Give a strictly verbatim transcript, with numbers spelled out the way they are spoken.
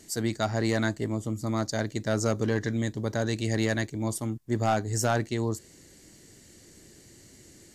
सभी का हरियाणा के मौसम समाचार की ताज़ा बुलेटिन में। तो बता दें कि हरियाणा के मौसम विभाग हिसार की ओर